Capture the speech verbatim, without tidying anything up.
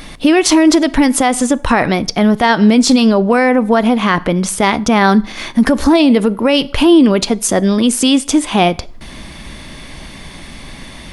He returned to the princess's apartment and without mentioning a word of what had happened, sat down and complained of a great pain which had suddenly seized his head.